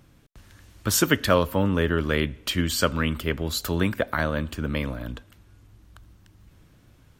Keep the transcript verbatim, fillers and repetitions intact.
Pacific Telephone later laid two submarine cables to link the island to the mainland.